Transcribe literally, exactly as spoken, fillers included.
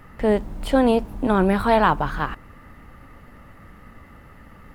คือช่วงนี้นอนไม่ค่อยหลับอะค่ะ